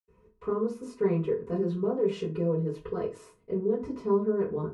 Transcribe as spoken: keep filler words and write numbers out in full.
promised the stranger that his mother should go in his place, and went to tell her at once.